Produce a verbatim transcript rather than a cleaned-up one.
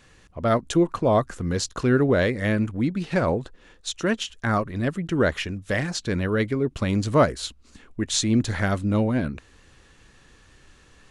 About two o'clock the mist cleared away, and we beheld, stretched out in every direction, vast and irregular plains of ice, which seemed to have no end.